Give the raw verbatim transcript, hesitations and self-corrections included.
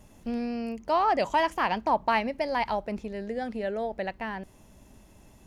อืมก็เดี๋ยวค่อยรักษากันต่อไปไม่เป็นไรเอาเป็นทีละเรื่องทีละโรคไปละกัน